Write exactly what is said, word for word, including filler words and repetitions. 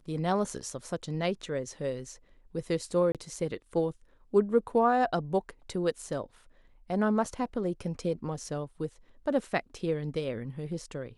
The analysis of such a nature as hers, with her story to set it forth, would require a book to itself, and I must happily content myself with but a fact here and there in her history.